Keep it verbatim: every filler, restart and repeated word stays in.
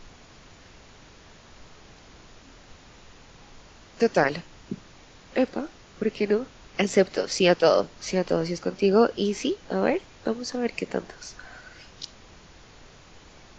Total. Epa, ¿por qué no? Acepto, sí a todo, sí a todo, sí es contigo. Y sí, a ver, vamos a ver qué tantos.